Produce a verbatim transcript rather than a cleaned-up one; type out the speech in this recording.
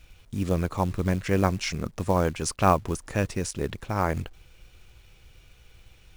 Even a complimentary luncheon at the Voyagers' Club was courteously declined.